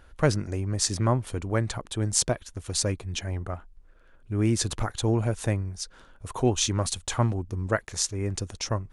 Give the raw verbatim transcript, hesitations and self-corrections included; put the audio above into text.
Presently Missus Mumford went up to inspect the forsaken chamber. Louise had packed all her things. Of course she must have tumbled them recklessly into the trunk.